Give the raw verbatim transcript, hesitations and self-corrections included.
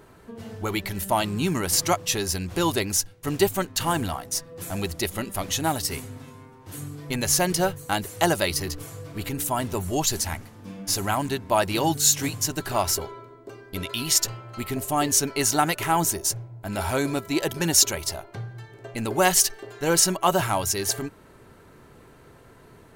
where we can find numerous structures and buildings from different timelines and with different functionality. In the center and elevated, we can find the water tank, surrounded by the old streets of the castle. In the east, we can find some Islamic houses and the home of the administrator. In the west, there are some other houses from